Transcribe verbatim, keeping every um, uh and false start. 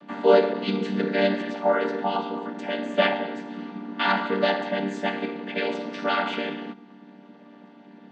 foot into the bench as hard as possible for ten seconds. After that ten second pales contraction,